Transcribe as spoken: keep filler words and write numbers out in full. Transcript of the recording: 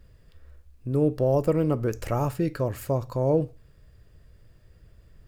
No bothering about traffic or fuck all.